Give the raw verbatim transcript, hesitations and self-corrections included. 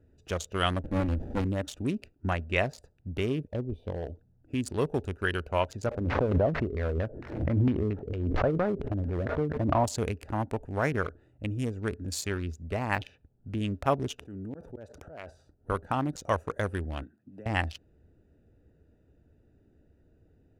Just around the corner next week, my guest, Dave Ebersole. He's local to Creator Talks. He's up in the Philadelphia area, and he is a playwright and a director and also a comic book writer. And he has written the series Dash, being published through Northwest Press, where comics are for everyone. Dash.